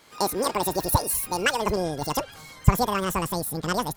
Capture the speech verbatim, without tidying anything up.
Es miércoles dieciséis de mayo del dos mil dieciocho. Son las siete de la mañana, son las seis en Canarias.